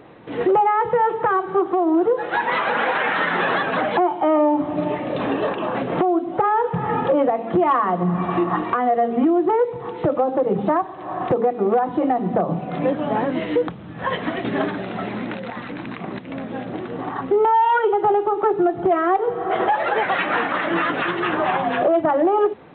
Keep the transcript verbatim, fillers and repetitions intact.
May I serve some for food? uh, uh, food stamp is a card, and let us use it to go to the shop to get ration and so. No, it's not a Christmas card. It's a little